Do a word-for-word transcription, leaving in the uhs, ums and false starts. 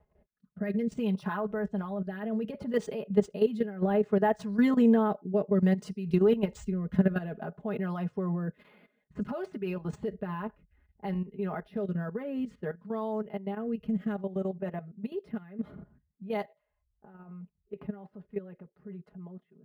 pregnancy and childbirth and all of that. And we get to this this age in our life where that's really not what we're meant to be doing. It's, you know, we're kind of at a, a point in our life where we're supposed to be able to sit back and, you know, our children are raised, they're grown, and now we can have a little bit of me time, yet um, it can also feel like a pretty tumultuous